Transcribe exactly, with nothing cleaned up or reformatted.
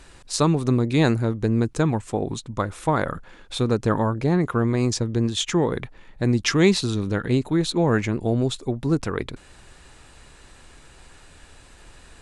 Some of them again have been metamorphosed by fire, so that their organic remains have been destroyed, and the traces of their aqueous origin almost obliterated.